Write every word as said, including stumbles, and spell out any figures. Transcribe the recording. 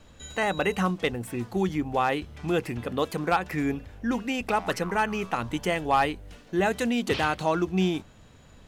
แต่ไม่ได้ทำเป็นหนังสือกู้ยืมไว้เมื่อถึงกำหนดชำระคืนลูกหนี้กลับมาชำระหนี้ตามที่แจ้งไว้แล้วเจ้าหนี้จะด่าทอลูกหนี้